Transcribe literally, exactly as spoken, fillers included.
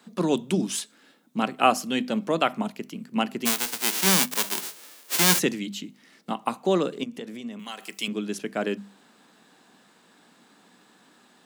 produs. A, să nu uităm product marketing. Marketing trebuie să fie și un produs, și un servicii. Da? Acolo intervine marketingul despre care